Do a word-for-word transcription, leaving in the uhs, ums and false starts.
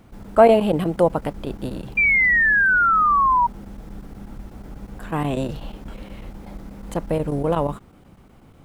ก็ยังเห็นทำตัวปกติดีใครจะไปรู้เราว่า